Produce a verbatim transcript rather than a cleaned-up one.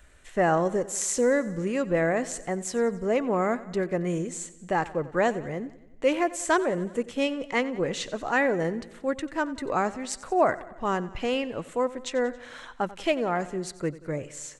fell that Sir Bleoberis and Sir Blamor Durganis, that were brethren, they had summoned the King Anguish of Ireland for to come to Arthur's court upon pain of forfeiture of King Arthur's good grace.